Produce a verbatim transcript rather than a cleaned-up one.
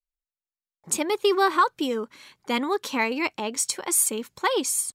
Timothy will help you. Then we'll carry your eggs to a safe place.